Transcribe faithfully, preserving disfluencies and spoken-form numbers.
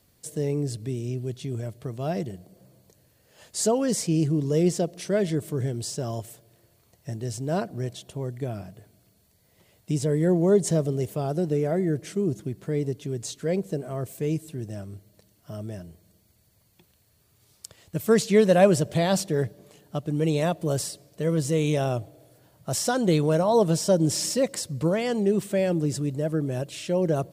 things be which you have provided. So is he who lays up treasure for himself and is not rich toward God. These are your words, Heavenly Father. They are your truth. We pray that you would strengthen our faith through them. Amen. The first year that I was a pastor up in Minneapolis, there was a uh, a Sunday when all of a sudden six brand new families we'd never met showed up